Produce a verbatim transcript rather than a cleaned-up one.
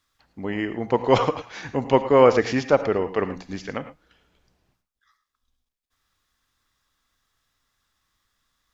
Muy, un poco, un poco sexista, pero, pero me entendiste, ¿no?